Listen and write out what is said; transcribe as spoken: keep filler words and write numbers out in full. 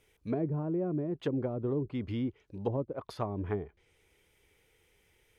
میگھالیہ میں چمگادڑوں کی بھی بہت اقسام ہیں۔